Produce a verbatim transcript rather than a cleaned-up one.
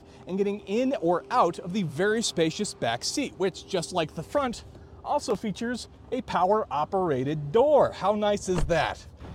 and getting in or out of the very spacious back seat, which, just like the front, also features a power-operated door. How nice is that?